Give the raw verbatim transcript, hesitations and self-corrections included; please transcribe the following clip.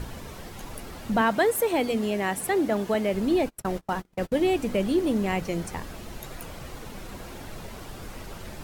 Babansu Helen yana son dangwalar miyar tankwa da biredi dalilin yajinta.